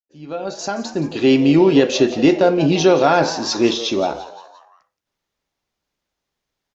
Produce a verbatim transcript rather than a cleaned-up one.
Inicyatiwa w samsnym gremiju je před lětami hižo raz zrěšćiła.